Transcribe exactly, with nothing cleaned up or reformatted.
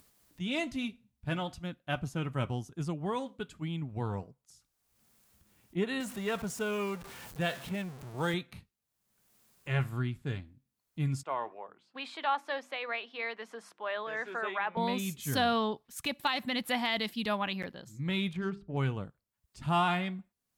The anti-penultimate episode of Rebels is A World Between Worlds. It is the episode that can break everything in Star Wars. We should also say right here, this is spoiler this for is Rebels. Major, so skip five minutes ahead if you don't want to hear this. Major spoiler. Time